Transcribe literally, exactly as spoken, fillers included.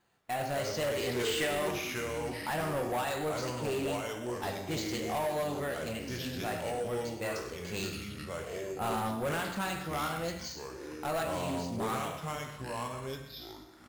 As I said in the show, I don't know why it works to Katie. I've dished it all over, and it seems like it works best to Katie. Um, when I'm tying chironomids, I like to use mono.